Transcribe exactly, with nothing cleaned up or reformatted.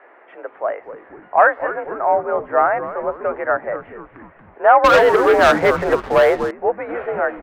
into place. Ours isn't an all-wheel drive, so let's go get our hitch. Now we're ready to bring our hitch into place. We'll be using our